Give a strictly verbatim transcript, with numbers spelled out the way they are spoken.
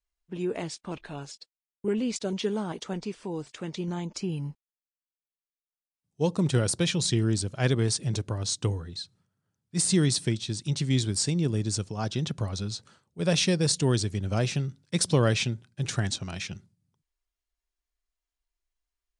W S Podcast. Released on July twenty-fourth, twenty nineteen. Welcome to our special series of A W S Enterprise Stories. This series features interviews with senior leaders of large enterprises where they share their stories of innovation, exploration, and transformation.